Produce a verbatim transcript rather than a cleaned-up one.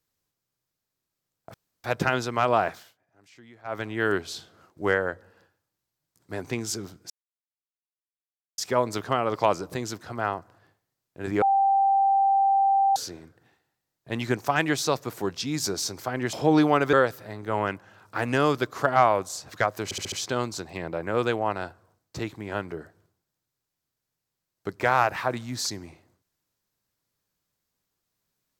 I've had times in my life, I'm sure you have in yours, where, man, things have, skeletons have come out of the closet, things have come out into the scene. And you can find yourself before Jesus and find your Holy One of earth and going, I know the crowds have got their stones in hand. I know they want to take me under. But God, how do you see me?